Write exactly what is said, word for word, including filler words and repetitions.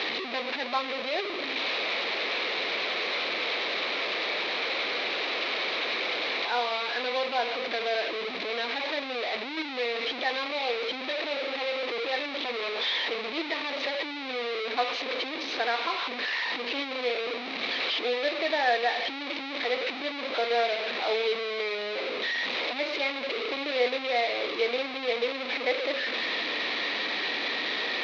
انت بتحب عمرو دياب؟ اه انا برضه على فكره ده رايي جدا. انا حاسه ان القديم فيه تنوع وفيه فكره وفيه حاجات فعلا حلوه. الجديد ده حاسه انه هاكس كتير الصراحه، وفي غير كده لا في في حاجات كتير متكرره، او تحس يعني كله يا ليا يا ليا يا ليا حاجات